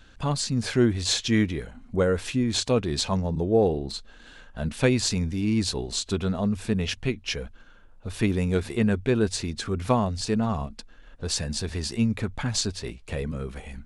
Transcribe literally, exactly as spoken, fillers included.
Passing through his studio, where a few studies hung on the walls, and facing the easel stood an unfinished picture, a feeling of inability to advance in art, a sense of his incapacity came over him.